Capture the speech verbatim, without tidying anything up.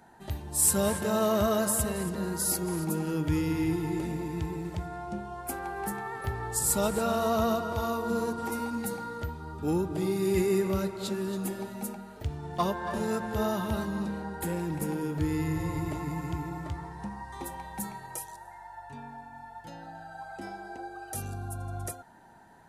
සදා සැනසුම වේ සදා පවතින ඔබේ වචන අප පහන් කැඳවේ